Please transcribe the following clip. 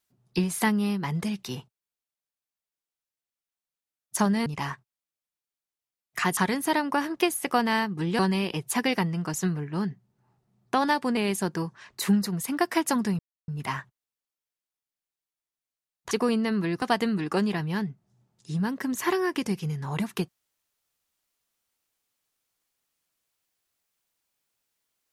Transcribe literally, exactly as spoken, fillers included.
일상의 만들기. 저는 다른 사람과 함께 쓰거나 물건에 애착을 갖는 것은 물론 떠나보내에서도 종종 생각할 정도입니다. 가지고 있는 물건 받은 물건이라면 이만큼 사랑하게 되기는 어렵겠죠.